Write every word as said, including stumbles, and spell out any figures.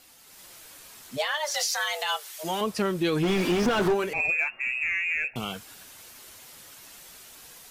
Giannis is signed up. Long-term deal. He he's not going time.